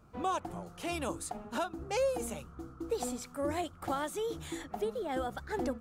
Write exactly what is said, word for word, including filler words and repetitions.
Mud volcanoes! Amazing! This is great, Kwazii. Video of underwater